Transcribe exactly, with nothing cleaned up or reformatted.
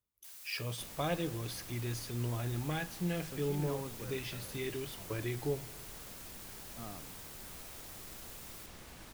Šios pareigos skiriasi nuo animacinio filmo režisieriaus pareigų.